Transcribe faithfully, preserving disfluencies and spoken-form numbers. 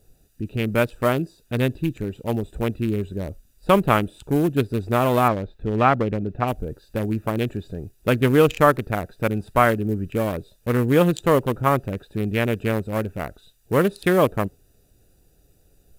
became best friends, and then teachers almost twenty years ago. Sometimes school just does not allow us to elaborate on the topics that we find interesting, like the real shark attacks that inspired the movie Jaws, or the real historical context to Indiana Jones artifacts. Where does serial come from?